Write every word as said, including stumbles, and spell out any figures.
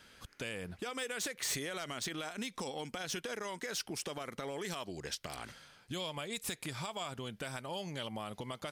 teen. Ja meidän seksielämän, sillä Niko on päässyt eroon keskustavartalon lihavuudestaan. Joo, mä itsekin havahduin tähän ongelmaan, kun mä